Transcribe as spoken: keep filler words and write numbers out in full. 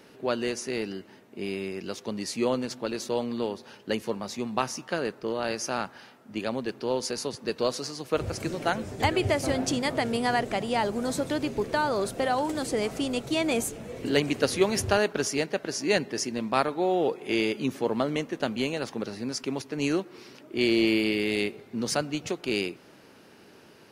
cuál es el, eh, las condiciones, cuáles son los, la información básica de toda esa, digamos, de todos esos, de todas esas ofertas que nos dan. La invitación china también abarcaría a algunos otros diputados, pero aún no se define quiénes. La invitación está de presidente a presidente, sin embargo, eh, informalmente también en las conversaciones que hemos tenido, eh, nos han dicho que